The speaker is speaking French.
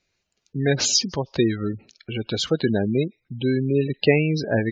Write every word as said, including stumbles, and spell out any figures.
Merci pour tes vœux. Je te souhaite une année deux mille quinze avec